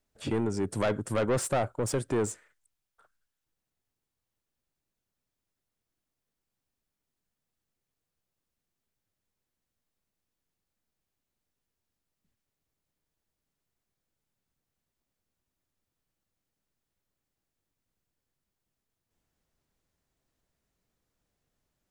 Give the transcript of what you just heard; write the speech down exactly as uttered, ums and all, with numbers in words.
finos e tu vai, tu vai gostar, com certeza.